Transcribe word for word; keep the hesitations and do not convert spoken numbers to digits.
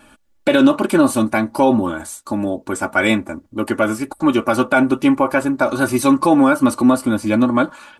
Pero no porque no son tan cómodas como pues aparentan. Lo que pasa es que como yo paso tanto tiempo acá sentado, o sea, sí son cómodas, más cómodas que una silla normal,